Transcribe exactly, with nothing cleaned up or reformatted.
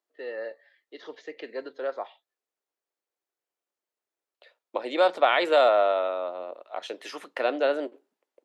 يدخل في سكه جد بطريقه صح. ما هي دي بقى بتبقى عايزه عشان تشوف الكلام ده لازم